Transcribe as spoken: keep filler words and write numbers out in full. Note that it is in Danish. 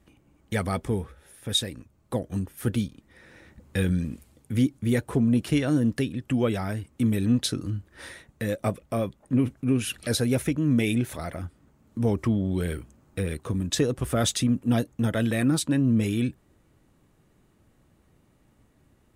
jeg var på Fasangården, fordi øhm, vi, vi har kommunikeret en del, du og jeg, i mellemtiden. Øh, og og nu, nu, altså, jeg fik en mail fra dig, hvor du øh, øh, kommenterede på første time. Når, når der lander sådan en mail